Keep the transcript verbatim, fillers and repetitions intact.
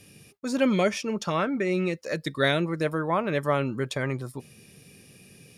Was it an emotional time being at, at the ground with everyone and everyone returning to the football?